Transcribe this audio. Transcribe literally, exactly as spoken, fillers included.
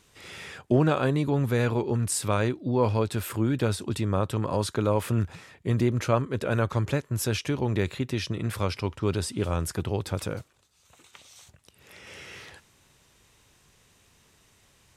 Ohne Einigung wäre um zwei Uhr heute früh das Ultimatum ausgelaufen, in dem Trump mit einer kompletten Zerstörung der kritischen Infrastruktur des Irans gedroht hatte.